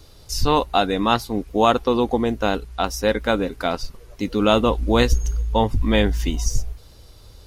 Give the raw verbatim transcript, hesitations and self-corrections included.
Hizo además un cuarto documental acerca del caso, titulado "West of Memphis".